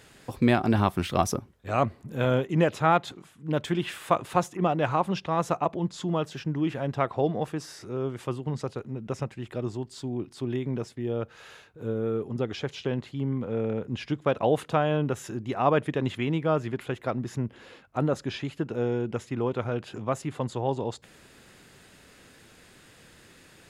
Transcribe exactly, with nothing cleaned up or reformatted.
auch mehr an der Hafenstraße. Ja, äh, in der Tat natürlich fa- fast immer an der Hafenstraße, ab und zu mal zwischendurch einen Tag Homeoffice. Äh, wir versuchen uns das, das natürlich gerade so zu, zu legen, dass wir äh, unser Geschäftsstellenteam äh, ein Stück weit aufteilen. Das, die Arbeit wird ja nicht weniger, sie wird vielleicht gerade ein bisschen anders geschichtet, äh, dass die Leute halt, was sie von zu Hause aus